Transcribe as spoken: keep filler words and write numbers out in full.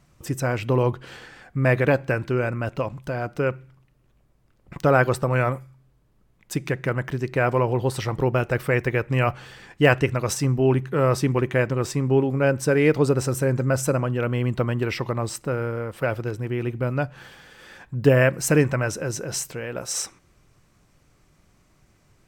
cicás dolog, meg rettentően meta. Tehát találkoztam olyan cikkekkel, meg kritikával, ahol hosszasan próbálták fejtegetni a játéknak a, szimbolik, a szimbolikáját, a szimbólum rendszerét. Hozzáteszem, szerintem messze nem annyira mély, mint amennyire sokan azt felfedezni vélik benne. De szerintem ez, ez, ez Stray lesz.